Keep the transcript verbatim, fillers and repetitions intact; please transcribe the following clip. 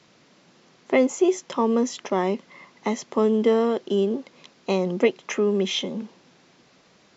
Francis Thomas Drive Asphodel Inn and Breakthrough Mission